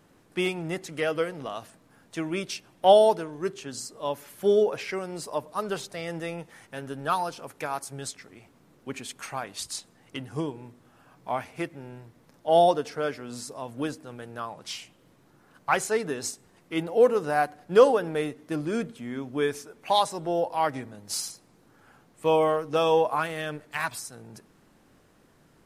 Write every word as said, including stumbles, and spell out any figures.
being knit together in love, to reach all the riches of full assurance of understanding and the knowledge of God's mystery, which is Christ, in whom are hidden all the treasures of wisdom and knowledge. I say this in order that no one may delude you with plausible arguments. For though I am absent